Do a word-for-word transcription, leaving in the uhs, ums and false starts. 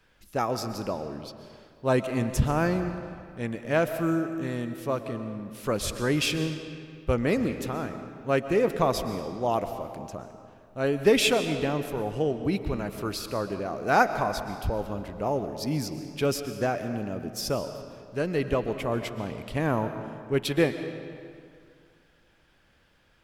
thousands of dollars. Like in time and effort and fucking frustration, but mainly time. Like they have cost me a lot of fucking time. Like, they shut me down for a whole week when I first started out. That cost me twelve hundred dollars easily, just that in and of itself. Then they double charged my account, which it didn't.